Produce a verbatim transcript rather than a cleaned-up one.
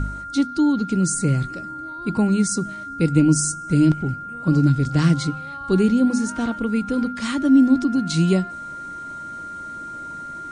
de tudo que nos cerca. E com isso, perdemos tempo, quando na verdade poderíamos estar aproveitando cada minuto do dia